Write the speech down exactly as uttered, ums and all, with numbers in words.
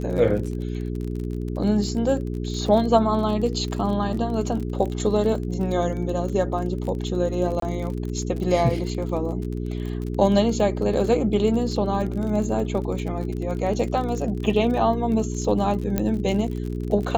Evet. Onun dışında son zamanlarda çıkanlardan zaten popçuları dinliyorum biraz. Yabancı popçuları, yalan yok. İşte Billie Eilish'i falan. Onların şarkıları, özellikle Billie'nin son albümü mesela çok hoşuma gidiyor. Gerçekten mesela Grammy almaması son albümünün beni o